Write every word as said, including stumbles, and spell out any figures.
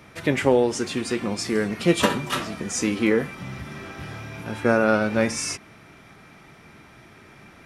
Controls the two signals here in the kitchen, as you can see here. I've got a nice